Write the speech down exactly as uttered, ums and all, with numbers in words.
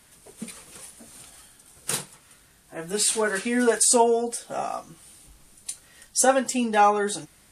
I have this sweater here that sold um, seventeen dollars and